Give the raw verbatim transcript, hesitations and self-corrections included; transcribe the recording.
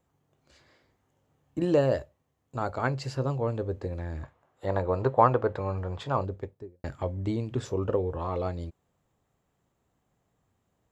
இல்லை நான் கான்சியஸாக தான் குழந்தை பெற்றுக்கினேன், எனக்கு வந்து குழந்தை பெற்றுக்கணுன்னு இருந்துச்சு, நான் வந்து பெற்றுக்கினேன் அப்படின்ட்டு சொல்கிற ஒரு ஆளாக நீங்கள்